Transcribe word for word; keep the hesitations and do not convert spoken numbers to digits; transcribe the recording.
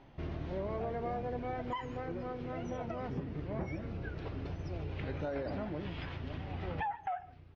Ahí está ya.